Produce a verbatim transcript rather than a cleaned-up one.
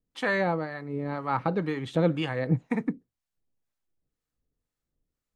مش هي- يعني مع حد بيشتغل بيها يعني.